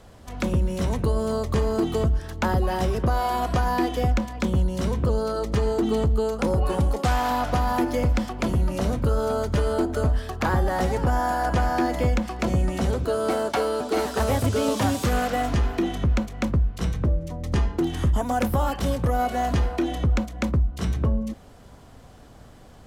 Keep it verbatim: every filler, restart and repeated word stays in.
Kini u go go go, alaye baba je. Kini u go go go go, ogongo baba je. Kini u go go go, alaye baba je. Kini u go go go go. I got a big problem. I'm a fucking problem.